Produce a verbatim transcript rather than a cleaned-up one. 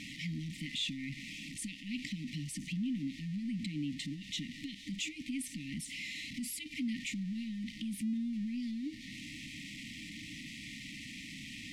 I love that show. So I can't pass opinion on it. I really do need to watch it. But the truth is, guys, the supernatural world is more real